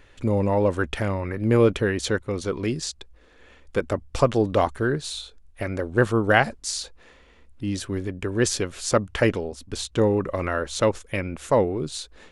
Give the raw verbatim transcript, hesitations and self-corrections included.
known all over town, in military circles at least, that the puddle dockers and the river rats, these were the derisive subtitles bestowed on our South End foes,